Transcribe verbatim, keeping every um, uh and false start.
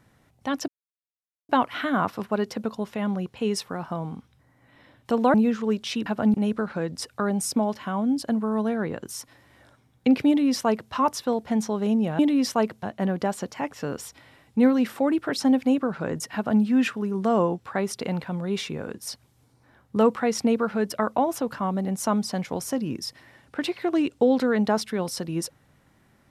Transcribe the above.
That's about half of what a typical family pays for a home. The large, usually cheap, have neighborhoods are in small towns and rural areas. In communities like Pottsville, Pennsylvania, communities like and Odessa, Texas, nearly forty percent of neighborhoods have unusually low price-to-income ratios. Low-priced neighborhoods are also common in some central cities, particularly older industrial cities.